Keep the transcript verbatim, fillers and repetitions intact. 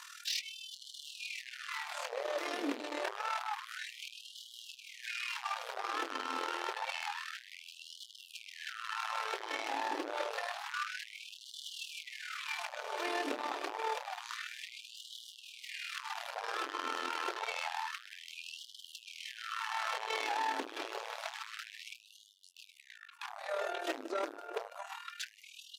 Up.